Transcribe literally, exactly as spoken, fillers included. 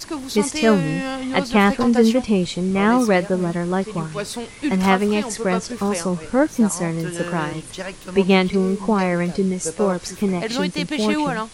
Miss Tilney, at Catherine's invitation, now read the letter likewise, and having expressed also her concern and surprise, began to inquire into Miss Thorpe's connections and fortune.